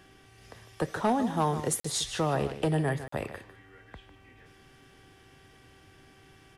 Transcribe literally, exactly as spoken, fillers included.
The Cohen home is destroyed in an earthquake.